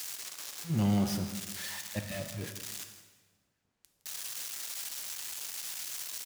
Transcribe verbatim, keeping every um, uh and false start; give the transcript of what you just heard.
Nossa. É, é,